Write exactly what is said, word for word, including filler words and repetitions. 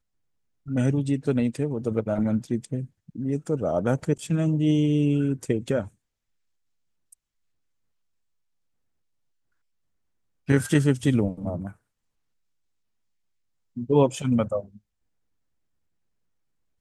नेहरू जी तो नहीं थे, वो तो प्रधानमंत्री थे। ये तो राधा कृष्णन जी थे क्या? फिफ्टी फिफ्टी लूंगा मैं। दो ऑप्शन बताओ।